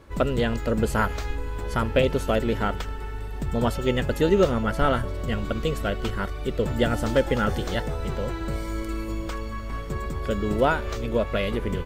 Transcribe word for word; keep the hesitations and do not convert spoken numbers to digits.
pen yang terbesar sampai itu slightly hard. Mau masukin yang kecil juga nggak masalah, yang penting slightly hard. Itu jangan sampai penalti ya. Itu kedua, ini gua play aja video.